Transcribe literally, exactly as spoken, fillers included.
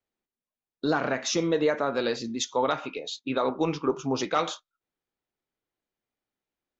La reacció immediata de les discogràfiques i d'alguns grups musicals.